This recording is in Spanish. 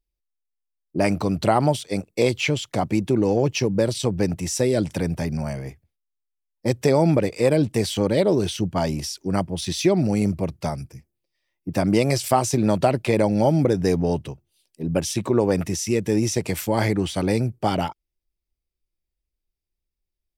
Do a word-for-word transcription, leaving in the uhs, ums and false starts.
La encontramos en Hechos capítulo ocho, versos veintiséis al treinta y nueve. Este hombre era el tesorero de su país, una posición muy importante. Y también es fácil notar que era un hombre devoto. El versículo veintisiete dice que fue a Jerusalén para